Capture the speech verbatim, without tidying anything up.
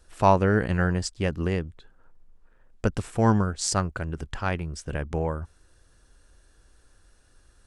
Father and Ernest yet lived, but the former sunk under the tidings that I bore.